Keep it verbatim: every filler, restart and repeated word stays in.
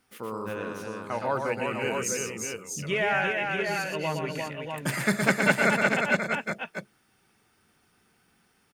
for, for, for how hard they game is. is. Yeah, yeah, yeah, yeah, yeah, a long weekend. Long weekend.